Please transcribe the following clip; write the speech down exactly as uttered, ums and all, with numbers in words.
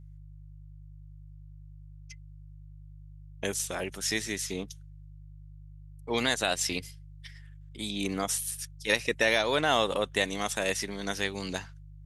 Exacto, sí, sí, sí. Una es así. Y no, s- ¿quieres que te haga una o, o te animas a decirme una segunda?